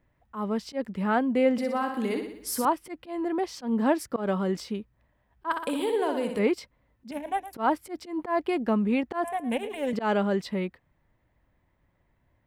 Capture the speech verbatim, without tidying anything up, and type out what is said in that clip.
आवश्यक ध्यान देल जेबाक लेल स्वास्थ्य केन्द्रमे सङ्घर्ष कऽ रहल छी, आ एहन लगैत अछि जे हमर स्वास्थ्य चिन्ताकेँ गम्भीरतासँ नहि लेल जा रहल छैक।